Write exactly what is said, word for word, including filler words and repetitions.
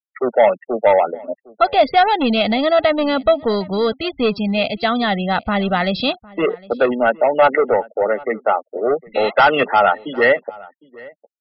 ချိုးပေါ်ချိုးပေါ်ပါလိမ့်မယ်ဟုတ်ကဲ့ဆရာတို့အနေနဲ့နိုင်ငံတော်တိုင်ပင်ခံပုဂ္ဂိုလ်ကိုသိစေခြင်းတဲ့အကြောင်းအရာတွေကဘာတွေပါလဲရှင်ဒီပထမမှာတောင်းတလွတ်တော်ခေါ်တဲ့ကိစ္စကိုဟိုတားမြစ်ထားတာရှိတယ်